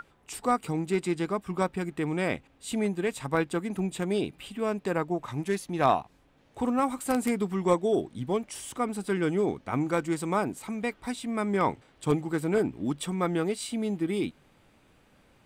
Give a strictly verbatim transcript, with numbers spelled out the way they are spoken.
추가 경제 제재가 불가피하기 때문에 시민들의 자발적인 동참이 필요한 때라고 강조했습니다. 코로나 확산세에도 불구하고 이번 추수감사절 연휴 남가주에서만 삼백팔십만 명, 전국에서는 오천만 명의 시민들이